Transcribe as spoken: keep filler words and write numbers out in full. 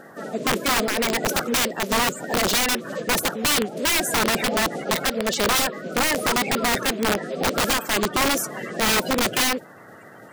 يكون فيه معناها استقبال أضياف الأجانب واستقبال ناس اللي يحبوا يقدموا مشاريع، ناس اللي يحبوا يقدموا الإضافة لتونس في مكان